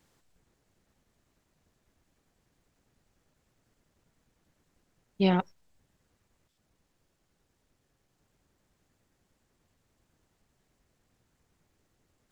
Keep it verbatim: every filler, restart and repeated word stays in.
Ja,